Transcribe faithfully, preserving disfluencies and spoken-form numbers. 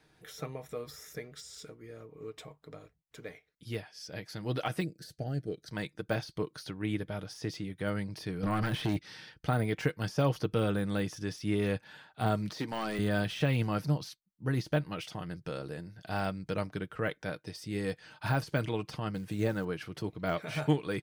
some of those things we uh, will talk about today. Yes, excellent. Well, I think spy books make the best books to read about a city you're going to. And I'm actually planning a trip myself to Berlin later this year. Um, to my uh, shame, I've not really spent much time in Berlin, um, but I'm going to correct that this year. I have spent a lot of time in Vienna, which we'll talk about shortly.